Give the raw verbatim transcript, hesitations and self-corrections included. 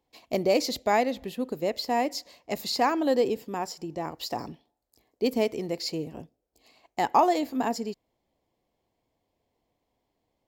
En deze spiders bezoeken websites en verzamelen de informatie die daarop staan. Dit heet indexeren. En alle informatie die